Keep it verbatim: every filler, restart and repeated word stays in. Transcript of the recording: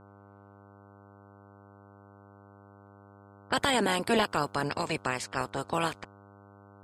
Katajamäen kyläkaupan ovi paiskautui kolahtamaan.